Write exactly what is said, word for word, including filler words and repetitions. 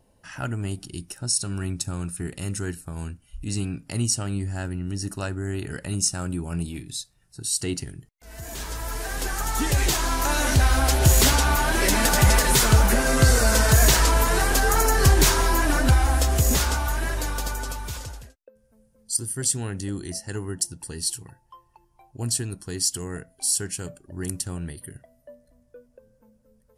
how to make a custom ringtone for your Android phone using any song you have in your music library or any sound you want to use. So stay tuned. So the first thing you want to do is head over to the Play Store. Once you're in the Play Store, search up Ringtone Maker.